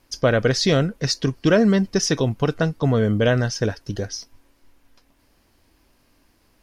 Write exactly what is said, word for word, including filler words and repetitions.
Para presión, estructuralmente se comportan como membranas elásticas.